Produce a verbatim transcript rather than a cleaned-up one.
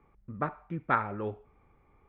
battipalo